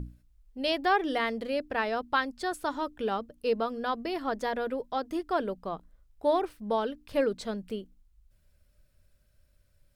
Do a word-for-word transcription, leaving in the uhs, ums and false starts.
ନେଦରଲ୍ୟାଣ୍ଡରେ ପ୍ରାୟ ପାଞ୍ଚଶହ କ୍ଲବ୍ ଏବଂ ନବେ ହଜାରରୁ ଅଧିକ ଲୋକ କୋର୍ଫବଲ୍ ଖେଳୁଛନ୍ତି ।